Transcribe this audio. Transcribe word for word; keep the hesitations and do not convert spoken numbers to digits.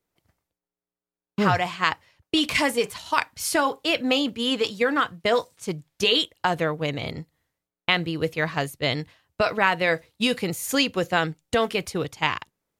hmm. how to have, because it's hard. So it may be that you're not built to date other women and be with your husband, but rather you can sleep with them, don't get too attached.